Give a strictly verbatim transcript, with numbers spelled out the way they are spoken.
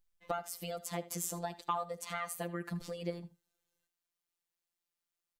Box field type to select all the tasks that were completed.